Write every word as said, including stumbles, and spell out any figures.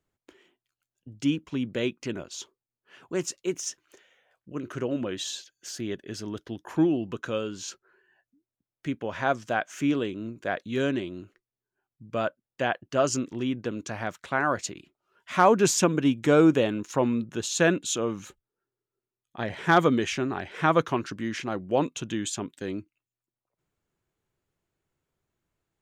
deeply baked in us. It's, it's, one could almost see it as a little cruel because people have that feeling, that yearning, but that doesn't lead them to have clarity. How does somebody go then from the sense of, I have a mission, I have a contribution, I want to do something,